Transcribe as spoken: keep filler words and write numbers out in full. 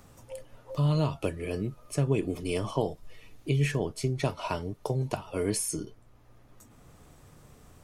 巴剌本人在位五年后因受金帐汗攻打而死。